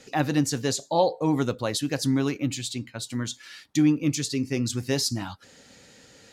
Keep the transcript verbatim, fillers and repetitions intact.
evidence of this all over the place. We've got some really interesting customers doing interesting things with this now.